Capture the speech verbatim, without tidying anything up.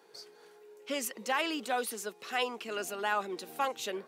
His daily doses of painkillers allow him to function,